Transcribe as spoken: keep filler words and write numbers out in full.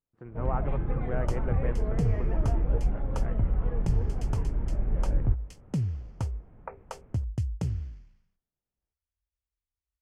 اللي هو عجبك جايب لك باقي المسلسل كله.